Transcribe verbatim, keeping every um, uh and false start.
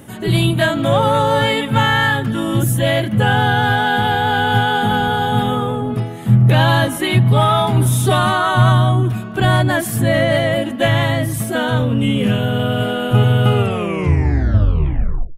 linda noiva do sertão, case com o sol pra nascer dessa união.